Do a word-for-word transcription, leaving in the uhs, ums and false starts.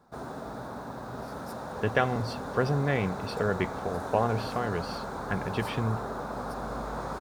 The town's present name is Arabic for "Father Cyrus", an Egyptian